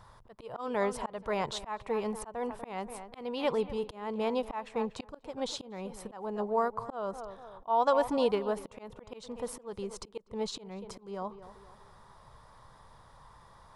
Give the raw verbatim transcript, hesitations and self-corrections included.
but the owners had a branch factory in southern France and immediately began manufacturing duplicate machinery so that when the war closed, all that was needed was the transportation facilities to get the machinery to Lille.